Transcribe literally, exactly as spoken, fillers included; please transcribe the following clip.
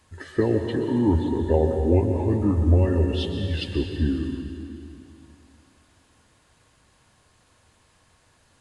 It fell to Earth about one hundred miles east of here.